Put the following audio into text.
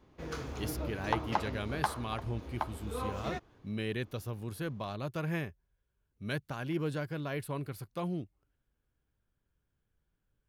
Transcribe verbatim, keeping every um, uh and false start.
اس کرایے کی جگہ میں اسمارٹ ہوم کی خصوصیات میرے تصور سے بالا تر ہیں۔ میں تالی بجا کر لائٹس آن کر سکتا ہوں۔